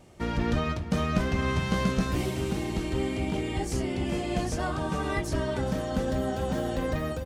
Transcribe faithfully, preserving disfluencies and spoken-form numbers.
This is our time.